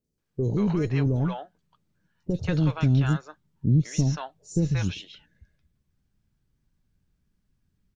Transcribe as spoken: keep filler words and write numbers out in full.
rue des Roulants, quatre-vingt-quinze, huit cents, Cergy.